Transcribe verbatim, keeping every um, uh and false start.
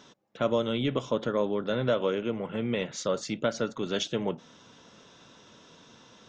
توانایی به خاطر آوردن دقایق مهم احساسی پس از گذشت مدت